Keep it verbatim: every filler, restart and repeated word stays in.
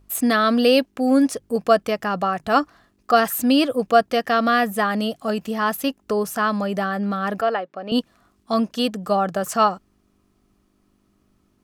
Yes नामले पुन्च उपत्यकाबाट काश्मीर उपत्यकामा जाने ऐतिहासिक तोसा मैदान मार्गलाई पनि अङ्कित गर्दछ।